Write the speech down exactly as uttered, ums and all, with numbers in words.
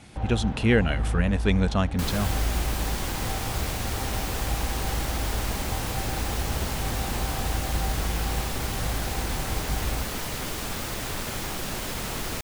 He doesn't care now for anything that I can tell.